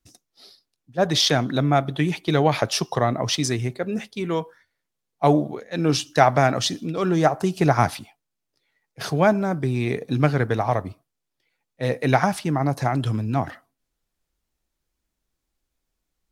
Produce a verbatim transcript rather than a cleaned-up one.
بلاد الشام لما بده يحكي لواحد شكرا أو شيء زي هيك بنحكي له، أو إنه تعبان أو شيء بنقول له يعطيك العافية. إخواننا بالمغرب العربي العافية معناتها عندهم النار.